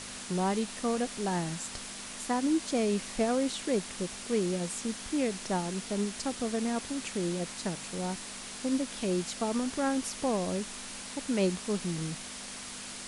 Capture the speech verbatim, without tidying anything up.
Bloody coat at last. Sammy Jay fairly shrieked with glee as he peered down from the top of an apple tree at Joshua in the cage Farmer Brown's boy had made for him.